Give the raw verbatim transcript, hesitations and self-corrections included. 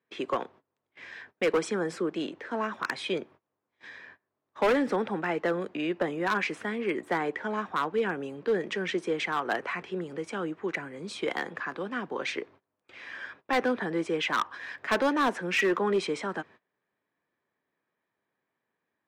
提供。美国新闻速递特拉华讯，候任总统拜登于本月二十三日在特拉华威尔明顿正式介绍了他提名的教育部长人选卡多纳博士。拜登团队介绍，卡多纳曾是公立学校的